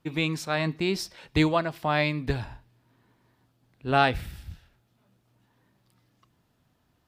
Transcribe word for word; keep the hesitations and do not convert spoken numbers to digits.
living scientists, they want to find life.